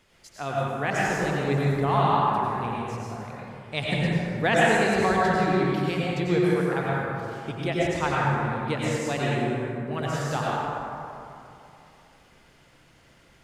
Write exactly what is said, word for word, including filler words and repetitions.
of wrestling with God through pain and suffering. And wrestling is hard to do. You can't do it forever. It gets tiring, you get sweaty, you want to stop.